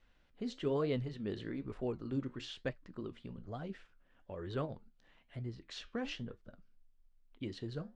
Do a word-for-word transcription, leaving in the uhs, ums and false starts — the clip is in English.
His joy and his misery before the ludicrous spectacle of human life are his own, and his expression of them is his own.